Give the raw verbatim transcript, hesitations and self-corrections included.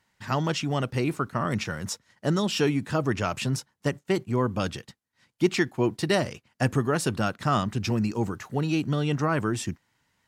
how much you want to pay for car insurance, and they'll show you coverage options that fit your budget. Get your quote today at Progressive dot com to join the over twenty-eight million drivers who...